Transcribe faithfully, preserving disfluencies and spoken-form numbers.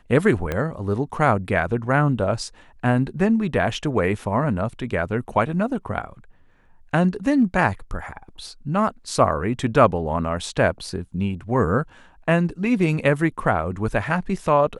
Everywhere a little crowd gathered round us, and then we dashed away far enough to gather quite another crowd. And then back, perhaps, not sorry to double on our steps if need were, and leaving every crowd with a happy thought